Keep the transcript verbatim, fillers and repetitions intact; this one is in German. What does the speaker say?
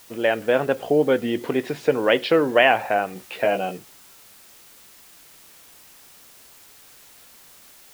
und lernt während der Probe die Polizistin Rachel Wareham kennen.